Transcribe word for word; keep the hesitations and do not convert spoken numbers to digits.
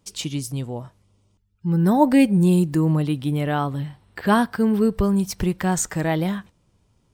через него. Много дней думали генералы, как им выполнить приказ короля